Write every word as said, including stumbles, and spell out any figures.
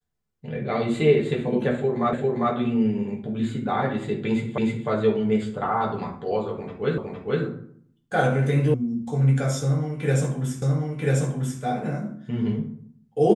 Legal. E você, você falou que é formado, formado em publicidade. Você pensa, em- pensa em fazer algum mestrado, uma pós, alguma coisa? Alguma coisa? Cara, eu pretendo comunicação, criação publicitária, criação publicitária, né? Uhum.